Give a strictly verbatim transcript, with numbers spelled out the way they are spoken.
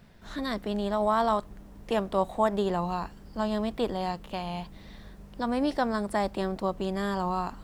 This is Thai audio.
ขนาดปีนี้เราว่าเราเตรียมตัวโคตรดีแล้วอะเรายังไม่ติดเลยอะแกเราไม่มีกำลังใจเตรียมตัวปีหน้าแล้วอะ